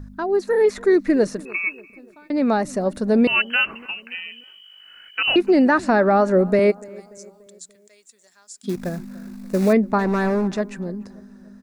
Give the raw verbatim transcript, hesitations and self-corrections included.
I was very scrupulous of confining myself to the mere. Even in that I rather obeyed the orders conveyed through the housekeeper than went by my own judgment.